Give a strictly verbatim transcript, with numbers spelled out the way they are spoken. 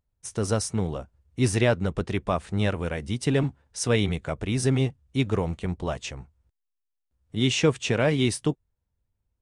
заснула, изрядно потрепав нервы родителям своими капризами и громким плачем. Еще вчера ей стук